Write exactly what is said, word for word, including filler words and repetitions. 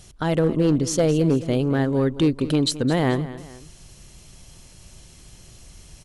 I don't mean to say anything, my Lord Duke, against the man,